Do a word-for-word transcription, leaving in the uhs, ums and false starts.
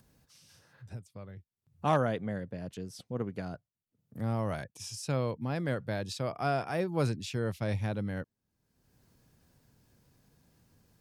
That's funny. All right, merit badges. What do we got? All right. So my merit badge. So uh, I wasn't sure if I had a merit